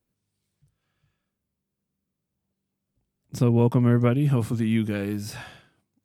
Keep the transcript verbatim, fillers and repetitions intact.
So welcome everybody. Hopefully you guys